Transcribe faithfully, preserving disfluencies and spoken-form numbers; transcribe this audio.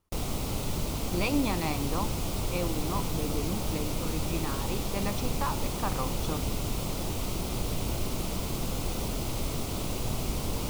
Legnanello è uno dei nuclei originari della città del Carroccio.